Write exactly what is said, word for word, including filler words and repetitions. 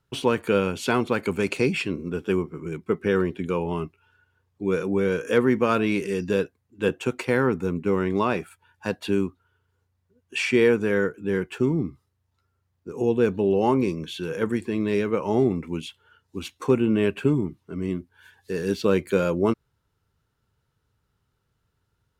It's like a, sounds like a vacation that they were preparing to go on, where, where everybody that that took care of them during life had to share their their tomb. All their belongings, uh, everything they ever owned was was put in their tomb. I mean, it's like uh, one